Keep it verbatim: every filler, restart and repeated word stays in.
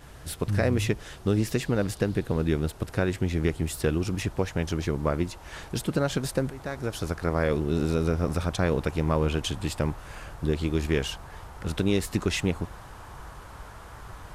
Spotkajmy się, no jesteśmy na występie komediowym, spotkaliśmy się w jakimś celu, żeby się pośmiać, żeby się pobawić. Zresztą te nasze występy i tak zawsze zakrawają, zahaczają o takie małe rzeczy gdzieś tam do jakiegoś, wiesz, że to nie jest tylko śmiechu.